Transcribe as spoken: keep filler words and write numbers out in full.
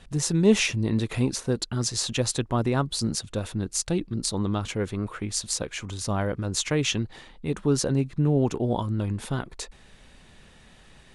This omission indicates that, as is suggested by the absence of definite statements on the matter of increase of sexual desire at menstruation, it was an ignored or unknown fact.